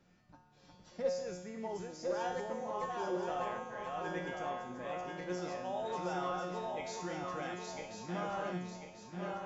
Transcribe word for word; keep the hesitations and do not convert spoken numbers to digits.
This is the most radical outsider to Mickey Thompson Banks. This is all about extreme tracks.